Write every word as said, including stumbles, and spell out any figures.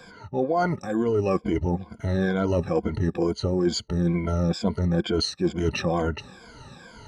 Well, one, I really love people, and I love helping people. It's always been uh, something that just gives me a charge.